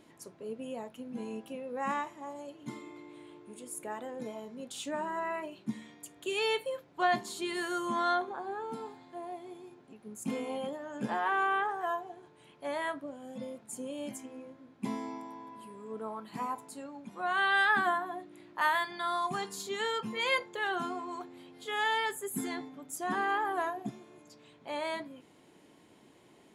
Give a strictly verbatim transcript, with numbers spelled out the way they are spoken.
So baby, I can make it right. You just gotta let me try to give you what you want. You can scale a lot and what it did to you. You don't have to run. I know what you've been through. Just a simple touch and it